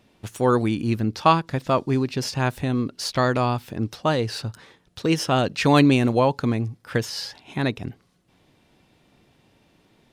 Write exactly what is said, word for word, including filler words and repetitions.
Before we even talk, I thought we would just have him start off and play. So please uh, join me in welcoming Chris Hannigan.